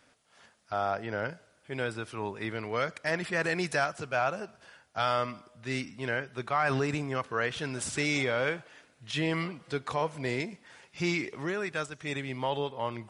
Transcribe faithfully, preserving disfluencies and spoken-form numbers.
Uh, you know, who knows if it'll even work? And if you had any doubts about it, um, the you know the guy leading the operation, the C E O, Jim Duchovny, he really does appear to be modeled on